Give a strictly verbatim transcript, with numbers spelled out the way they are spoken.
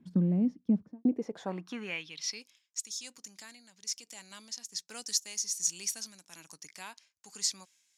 αποστολές και αυξάνει τη σεξουαλική διέγερση, στοιχείο που την κάνει να βρίσκεται ανάμεσα στις πρώτες θέσεις της λίστας με τα ναρκωτικά που χρησιμοποιούν.